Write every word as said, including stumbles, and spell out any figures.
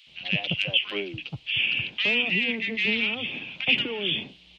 That's, that's rude. Well, here in Good Greenhouse, I sure was